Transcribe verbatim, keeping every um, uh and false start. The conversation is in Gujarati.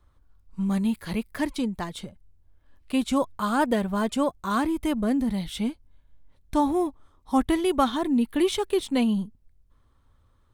મને ખરેખર ચિંતા છે કે જો આ દરવાજો આ રીતે બંધ રહેશે તો હું હોટલની બહાર નીકળી શકીશ નહીં.